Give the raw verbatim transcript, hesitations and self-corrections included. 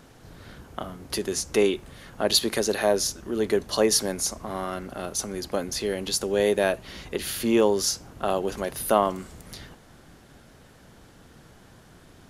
um, to this date, uh, just because it has really good placements on uh, some of these buttons here, and just the way that it feels uh, with my thumb.